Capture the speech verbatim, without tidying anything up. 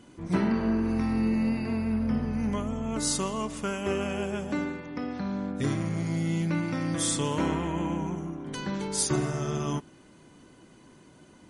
مسافر این سال